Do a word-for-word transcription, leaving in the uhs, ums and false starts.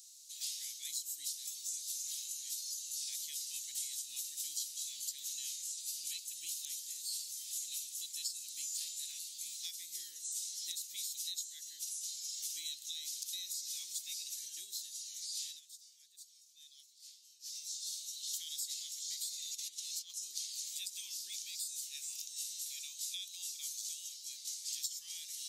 I used to freestyle a lot, you know, and, and I kept bumping heads with my producers, and I'm telling them, well, make the beat like this, you know, put this in the beat, take that out the beat. I could hear this piece of this record being played with this, and I was thinking of producing. Mm-hmm. Then I started, I just started playing acapella and trying to see if I can mix another beat on top of it. Just doing remixes at home, you know, not knowing what I was doing, but just trying it.